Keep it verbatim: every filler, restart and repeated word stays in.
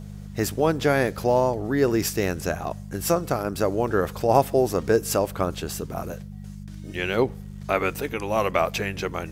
His one giant claw really stands out, and sometimes I wonder if Clawful's a bit self-conscious about it. You know, I've been thinking a lot about changing my